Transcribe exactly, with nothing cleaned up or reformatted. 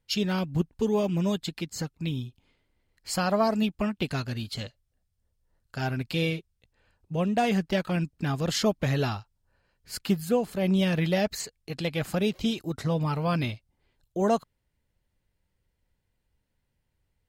ચીના ભૂતપૂર્વ મનોચિકિત્સકની સારવારની પણ ટીકા કરી છે, કારણ કે બોન્ડાઈ હત્યાકાંડના વર્ષો પહેલા સ્કિઝોફ્રેનિયા રિલેપ્સ એટલે કે ફરીથી ઉથલો મારવાને ઓળખ